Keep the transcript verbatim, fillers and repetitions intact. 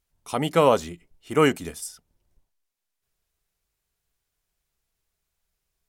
上川路博之です。